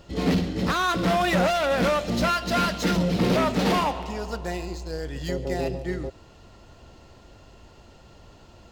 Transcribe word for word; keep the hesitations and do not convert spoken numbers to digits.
I know you heard of the cha-cha-choo, but the walk is a dance that you can do.